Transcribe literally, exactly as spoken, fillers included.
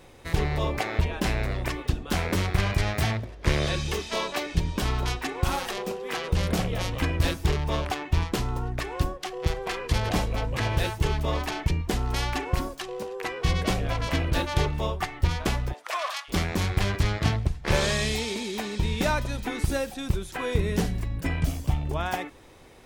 To the squid. Why